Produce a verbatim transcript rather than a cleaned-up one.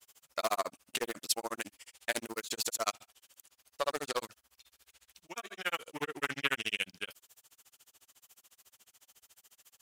uh, getting up this morning, and it was just, uh, thought it was over. Well, you know, we're, we're near the end.